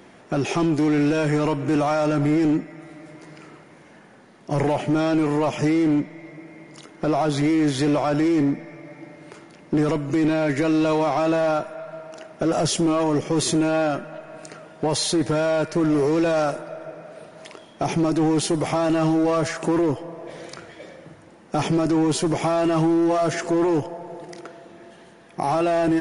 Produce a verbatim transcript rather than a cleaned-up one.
الحمد لله رب العالمين الرحمن الرحيم العزيز العليم، لربنا جل وعلا الأسماء الحسنى والصفات العلى. أحمده سبحانه وأشكره أحمده سبحانه وأشكره على